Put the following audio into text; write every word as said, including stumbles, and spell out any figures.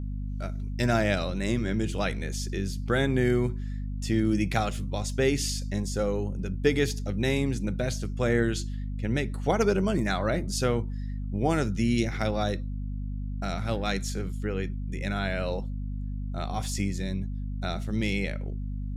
uh, N I L, name, image, likeness, is brand new to the college football space. And so the biggest of names and the best of players can make quite a bit of money now, right? So one of the highlight uh, highlights of really the N I L uh, offseason uh, for me